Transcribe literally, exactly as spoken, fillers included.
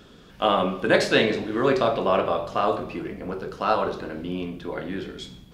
Um, the next thing is we really talked a lot about cloud computing and what the cloud is going to mean to our users.